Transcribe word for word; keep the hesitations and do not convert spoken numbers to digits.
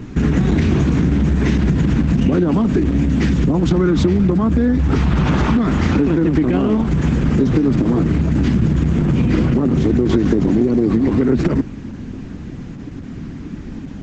Vaya mate. Vamos a ver el segundo mate. No, este certificado. No este no está mal. Bueno, nosotros entre comillas decimos que no está mal.